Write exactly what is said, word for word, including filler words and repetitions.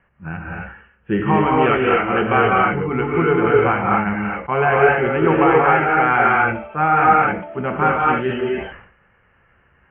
นะฮะสี่ข้อมันมีหลักๆอะไรบ้างพูดเลยพูดเลยให้ฟังนะครับข้อแรกก็คือนโยบายด้านการสร้างคุณภาพชีวิต